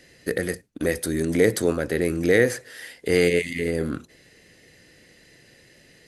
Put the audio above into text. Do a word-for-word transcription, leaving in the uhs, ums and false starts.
Él est- estudió inglés, tuvo materia de inglés. eh,